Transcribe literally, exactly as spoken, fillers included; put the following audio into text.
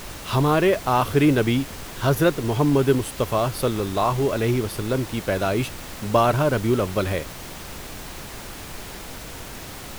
हमारे आखिरी नबी हज़रत मोहम्मद मुस्तफ़ा सल्लल्लाहु अलैहि वसल्लम की पैदाइश बारह रबीउल अव्वल है।